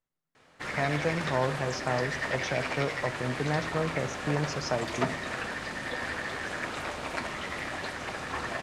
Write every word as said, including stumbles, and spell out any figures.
Camden Hall has housed a chapter of International Thespian Society.